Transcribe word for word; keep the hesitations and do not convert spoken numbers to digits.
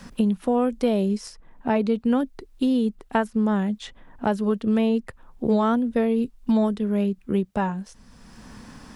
In four days I did not eat as much as would make one very moderate repast.